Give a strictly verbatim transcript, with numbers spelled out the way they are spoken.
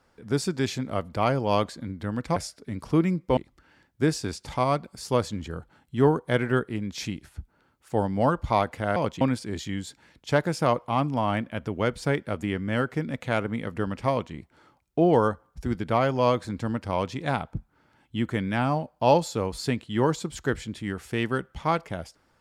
this edition of Dialogues in Dermatology, including both. This is Todd Schlesinger, your editor-in-chief. For more podcast bonus issues, check us out online at the website of the American Academy of Dermatology or through the Dialogues in Dermatology app. You can now also sync your subscription to your favorite podcast.